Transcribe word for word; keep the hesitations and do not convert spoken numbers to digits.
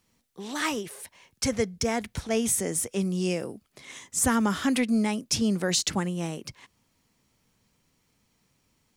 life to the dead places in you. Psalm one nineteen, verse twenty-eight.